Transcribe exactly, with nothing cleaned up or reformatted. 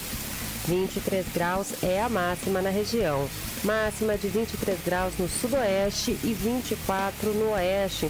vinte e três graus é a máxima na região. Máxima de vinte e três graus no sudoeste e vinte e quatro no oeste,